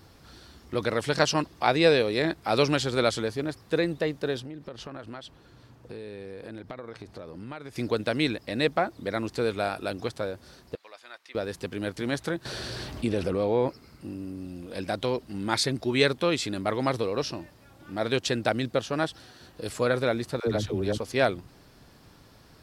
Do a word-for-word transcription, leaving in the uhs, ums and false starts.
lo que refleja son, a día de hoy, ¿eh? a dos meses de las elecciones, treinta y tres mil personas más eh, en el paro registrado, más de cincuenta mil en E P A, verán ustedes la, la encuesta de, de población activa de este primer trimestre, y desde luego mmm, el dato más encubierto y sin embargo más doloroso, más de ochenta mil personas eh, fuera de las listas de la Seguridad Social.